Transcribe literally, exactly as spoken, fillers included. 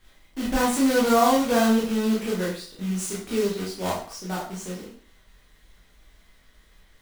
and passing over all the ground that he had traversed in his circuitous walks about the city.